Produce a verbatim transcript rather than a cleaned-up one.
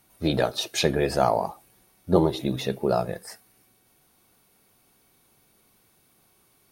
Widać, przegryzała — domyślił się kulawiec.